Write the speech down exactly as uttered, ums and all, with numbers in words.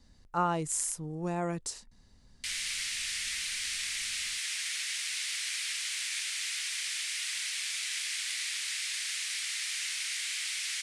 I swear it.